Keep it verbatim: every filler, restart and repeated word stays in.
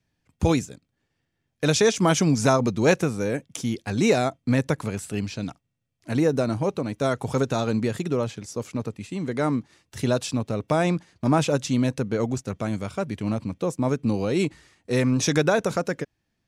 פויזן. אלא שיש משהו מוזר בדואט הזה, כי אליה מתה כבר עשרים שנה. אליה דנה הוטון הייתה כוכבת ה-אר אנד בי הכי גדולה של סוף שנות ה-תשעים, וגם תחילת שנות ה-אלפיים, ממש עד שהיא מתה באוגוסט אלפיים ואחת, בתאונת מטוס, מוות נוראי, שגדעה את אחת